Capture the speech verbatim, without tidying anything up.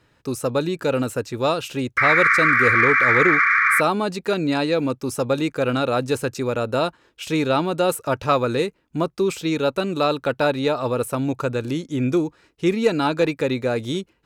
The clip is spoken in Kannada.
ಮತ್ತು ಸಬಲೀಕರಣ ಸಚಿವ ಶ್ರೀ ಥಾವರ್ ಚಂದ್ ಗೆಹ್ಲೋಟ್ ಅವರು, ಸಾಮಾಜಿಕ ನ್ಯಾಯ ಮತ್ತು ಸಬಲೀಕರಣ ರಾಜ್ಯ ಸಚಿವರಾದ ಶ್ರೀ ರಾಮದಾಸ್ ಅಠಾವಲೆ ಮತ್ತು ಶ್ರೀ ರತನ್ ಲಾಲ್ ಕಟಾರಿಯಾ ಅವರ ಸಮ್ಮುಖದಲ್ಲಿ ಇಂದು ಹಿರಿಯ ನಾಗರಿಕರಿಗಾಗಿ